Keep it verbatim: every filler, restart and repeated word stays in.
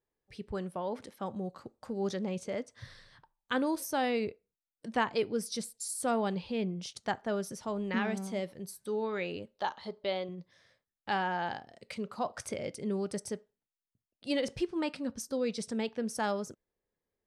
people involved. It felt more co- coordinated. And also that it was just so unhinged, that there was this whole narrative mm. and story that had been uh, concocted in order to, you know, it's people making up a story just to make themselves